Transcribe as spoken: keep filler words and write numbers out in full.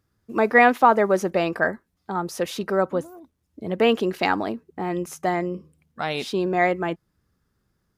my grandfather was a banker. Um, so she grew up with in a banking family. And then right. she married my